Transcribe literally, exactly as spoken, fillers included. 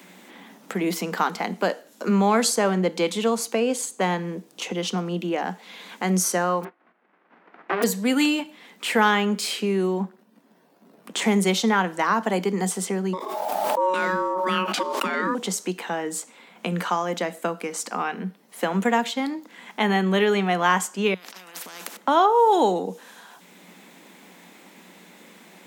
producing content, but more so in the digital space than traditional media. And so I was really trying to transition out of that, but I didn't necessarily just because in college I focused on film production, and then literally my last year I was like, oh